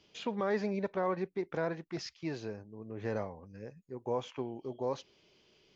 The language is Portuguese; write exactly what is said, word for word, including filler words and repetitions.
Isso mais ainda para a área de, para área de pesquisa no, no geral, né? Eu gosto, eu gosto